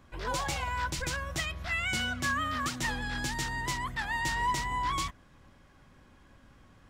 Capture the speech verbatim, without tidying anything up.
Oh yeah, prove it, Grandma.